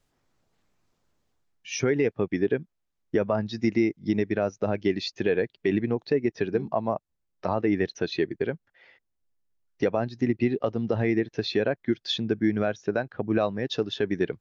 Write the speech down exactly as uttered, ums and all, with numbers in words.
Şöyle yapabilirim. Yabancı dili yine biraz daha geliştirerek belli bir noktaya getirdim Hı. ama daha da ileri taşıyabilirim. Yabancı dili bir adım daha ileri taşıyarak yurt dışında bir üniversiteden kabul almaya çalışabilirim.